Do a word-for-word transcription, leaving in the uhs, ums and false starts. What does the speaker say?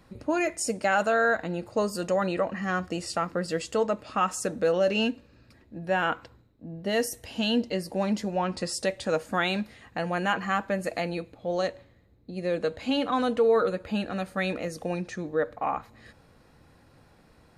You put it together and you close the door and you don't have these stoppers, there's still the possibility that this paint is going to want to stick to the frame. And when that happens and you pull it, either the paint on the door or the paint on the frame is going to rip off.